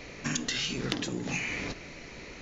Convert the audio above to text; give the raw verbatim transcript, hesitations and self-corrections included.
and here too.